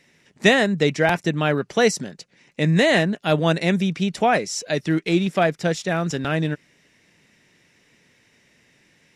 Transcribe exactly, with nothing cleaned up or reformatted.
Then they drafted my replacement. And then I won M V P twice. I threw eighty-five touchdowns and nine interceptions.